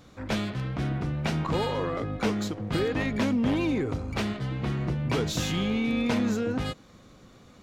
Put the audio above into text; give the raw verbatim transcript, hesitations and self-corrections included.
Cora cooks a pretty good meal, but she's a